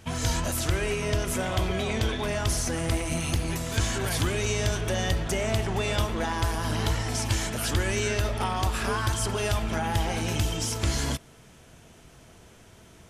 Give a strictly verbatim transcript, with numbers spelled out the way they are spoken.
Through you the mute will sing, through you the dead will rise, through you all hearts will praise.